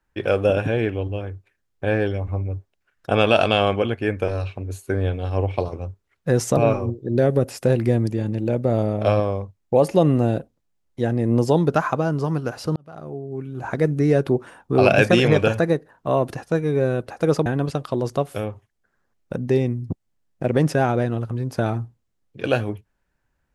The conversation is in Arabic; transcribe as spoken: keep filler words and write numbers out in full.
يا ده هايل والله. هايل يا محمد. انا لا انا بقول لك ايه، انت حمستني، انا هروح العبها. هي الصراحة اه. اللعبة تستاهل جامد يعني اللعبة. اه. واصلا يعني النظام بتاعها بقى نظام الاحصنة بقى والحاجات ديت و- على وبس هي قديمه ده. بتحتاج اه بتحتاج بتحتاج صبر. يعني أنا مثلا خلصتها في اه. قد ايه؟ أربعين ساعة باين ولا خمسين ساعة. يا لهوي.